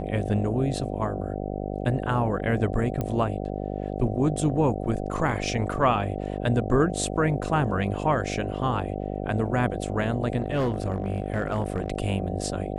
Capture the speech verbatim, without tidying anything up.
ere the noise of armor, an hour ere the break of light. The woods awoke with crash and cry, and the birds sprang clamoring harsh and high, and the rabbits ran like an elves' army ere Alfred came in sight.